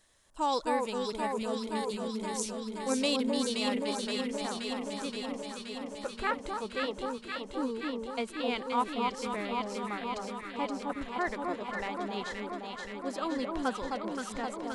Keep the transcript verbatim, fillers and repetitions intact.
Paul Irving would have rolled meaning this, or made a meaning out of his name himself, did he? But practical David, who, as Anne often experienced remarked, hadn't a particle of imagination, was only puzzled and disgusted.